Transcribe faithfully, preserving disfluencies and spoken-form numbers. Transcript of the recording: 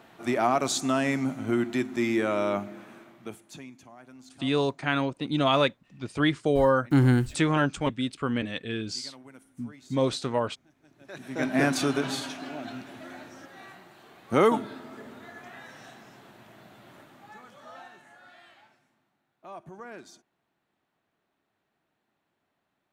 The artist's name who did the uh, the Teen Titans feel kind of, you know, I like the three four, mm-hmm. two hundred twenty beats per minute is most of our. If you can answer this. Who? Ah, Perez.